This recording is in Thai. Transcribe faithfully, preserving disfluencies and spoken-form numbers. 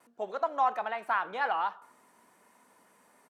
ผมก็ต้องนอนกับแมลงสาบเงี้ยเหรอ